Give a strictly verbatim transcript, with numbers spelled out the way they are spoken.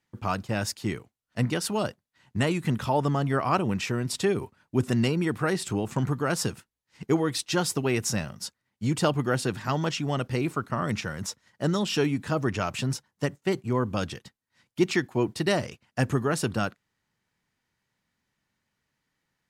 podcast queue. And guess what? Now you can call them on your auto insurance too with the Name Your Price tool from Progressive. It works just the way it sounds. You tell Progressive how much you want to pay for car insurance, and they'll show you coverage options that fit your budget. Get your quote today at progressive dot com.